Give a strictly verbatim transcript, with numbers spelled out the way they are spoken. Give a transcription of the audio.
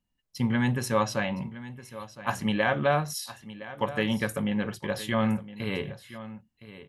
Simplemente se basa en Simplemente se basa en asimilarlas por asimilarlas técnicas también de por técnicas respiración también de eh, respiración eh,